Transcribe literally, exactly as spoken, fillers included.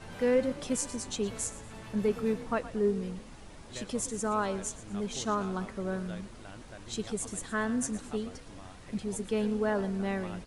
Gerda kissed his cheeks, and they grew quite blooming. She kissed his eyes, and they shone like her own. She kissed his hands and feet, and he was again well and merry.